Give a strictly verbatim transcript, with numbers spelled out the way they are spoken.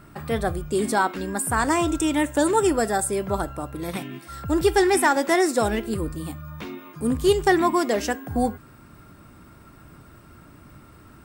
Actor Ravi Teja अपनी मसाला entertainer फिल्मों की वजह से बहुत पॉपुलर हैं। उनकी फिल्में ज्यादातर इस जॉनर की होती हैं। उनकी इन फिल्मों को दर्शक खूब